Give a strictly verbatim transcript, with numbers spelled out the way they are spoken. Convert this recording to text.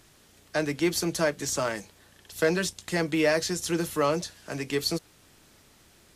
and the Gibson type design. Fenders can be accessed through the front, and the Gibson